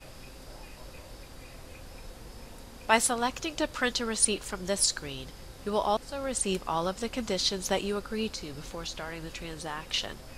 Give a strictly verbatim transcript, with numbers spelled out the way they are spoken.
By selecting to print a receipt from this screen, you will also receive all of the conditions that you agree to before starting the transaction.